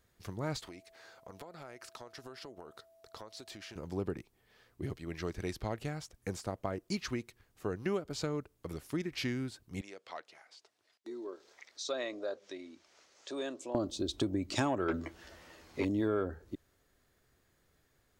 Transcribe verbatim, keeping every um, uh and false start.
from last week on von Hayek's controversial work, The Constitution of Liberty. We hope you enjoy today's podcast and stop by each week for a new episode of the Free to Choose Media Podcast. You were saying that the two influences to be countered in your